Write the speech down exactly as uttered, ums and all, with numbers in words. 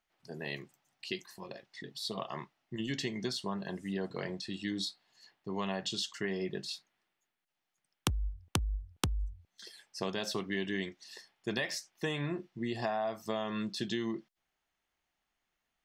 the name kick for that clip. So I'm muting this one, and we are going to use the one I just created. So that's what we are doing. The next thing we have um, to do